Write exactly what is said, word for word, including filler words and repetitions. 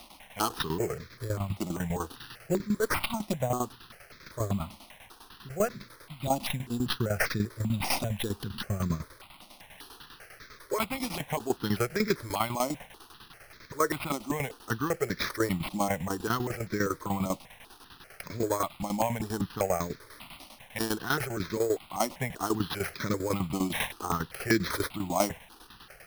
Absolutely. Yeah. Couldn't agree more. Well, let's talk about trauma. What got you interested in the subject of trauma? Well, I think it's a couple things. I think it's my life. Like I said, I grew, in, I grew up in extremes. My my dad wasn't there growing up a whole lot. My mom and him fell out. And as a result, I think I was just kind of one of those uh, kids just through life